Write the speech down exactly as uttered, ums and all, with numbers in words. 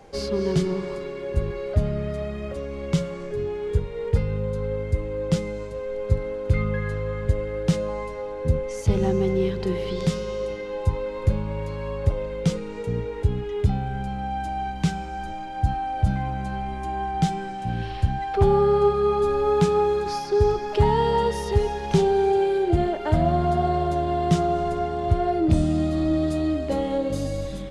Son amour. C'est la manière de vie. Pour ce que c'était le Hannibal,